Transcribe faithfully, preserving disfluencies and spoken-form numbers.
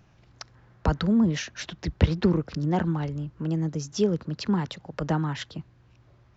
подумаешь что ты придурок ненормальный мне надо сделать математику по домашке